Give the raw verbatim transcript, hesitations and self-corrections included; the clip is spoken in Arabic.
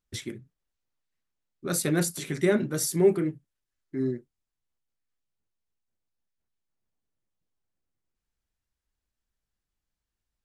تشكيله، بس يعني نفس التشكيلتين بس ممكن. مم.